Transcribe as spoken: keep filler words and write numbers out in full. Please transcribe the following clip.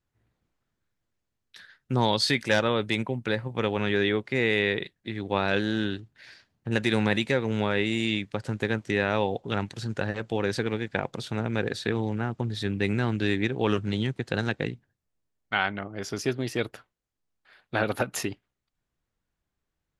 No, sí, claro, es bien complejo, pero bueno, yo digo que igual en Latinoamérica, como hay bastante cantidad o gran porcentaje de pobreza, creo que cada persona merece una condición digna donde vivir, o los niños que están en la calle. Ah, no, eso sí es muy cierto. La verdad, sí.